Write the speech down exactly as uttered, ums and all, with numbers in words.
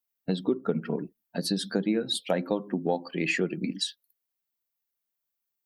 has good control, as his career strikeout-to-walk ratio reveals.